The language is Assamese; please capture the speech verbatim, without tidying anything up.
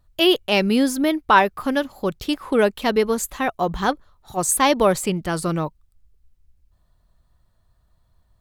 এই এম্যুজমেণ্ট পাৰ্কখনত সঠিক সুৰক্ষা ব্যৱস্থাৰ অভাৱ সঁচাই বৰ চিন্তাজনক।